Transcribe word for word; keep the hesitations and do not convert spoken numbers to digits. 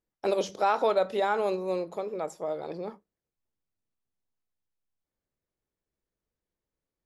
Andere Sprache oder Piano und so konnten das vorher gar nicht, ne?